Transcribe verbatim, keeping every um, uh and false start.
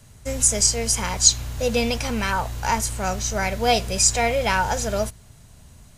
and sisters hatched. They didn't come out as frogs right away. They started out as little